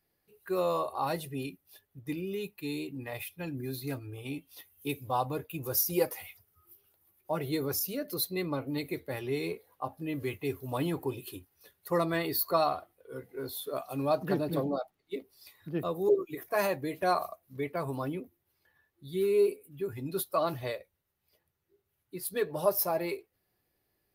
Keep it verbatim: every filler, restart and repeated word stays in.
आज भी दिल्ली के नेशनल म्यूजियम में एक बाबर की वसीयत है और ये वसीयत उसने मरने के पहले अपने बेटे हुमायूं को लिखी। थोड़ा मैं इसका अनुवाद करना चाहूँगा आपके लिए। वो लिखता है, बेटा बेटा हुमायूं, ये जो हिंदुस्तान है इसमें बहुत सारे